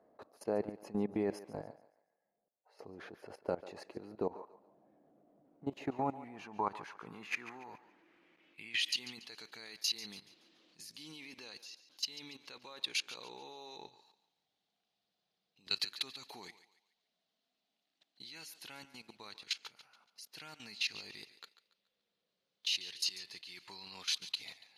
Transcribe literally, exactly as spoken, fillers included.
Царица небесная!» Слышится старческий вздох. «Ничего не вижу, батюшка, ничего. Ишь, темень-то какая темень. Сги не видать. Темень-то, батюшка, ох!» «Да ты кто такой?» «Я странник, батюшка, странный человек. Черти такие полуношники,